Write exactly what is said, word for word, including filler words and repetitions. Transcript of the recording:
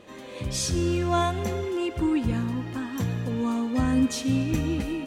希望你不要把我忘记，